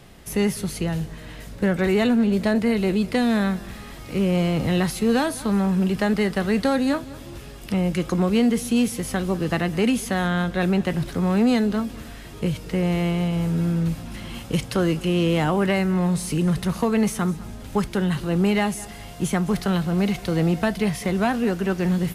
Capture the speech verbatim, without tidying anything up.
sede social. Pero en realidad los militantes de Levita eh, en la ciudad somos militantes de territorio, eh, que como bien decís es algo que caracteriza realmente a nuestro movimiento. Este, esto de que ahora hemos, y nuestros jóvenes han puesto en las remeras, y se han puesto en las remeras esto de mi patria hacia el barrio, creo que nos define.